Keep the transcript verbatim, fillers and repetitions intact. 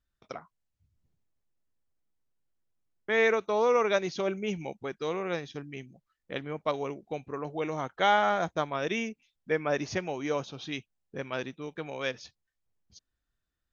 otra. Pero todo lo organizó él mismo, pues todo lo organizó él mismo. Él mismo pagó, compró los vuelos acá, hasta Madrid. De Madrid se movió, eso sí. De Madrid tuvo que moverse.